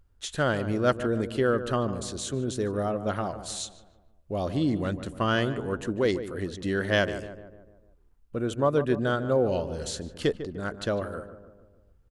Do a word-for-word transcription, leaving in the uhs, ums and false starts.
Each time he left her in the care of Thomas as soon as they were out of the house, while he went to find or to wait for his dear Hattie. But his mother did not know all this, and Kit did not tell her.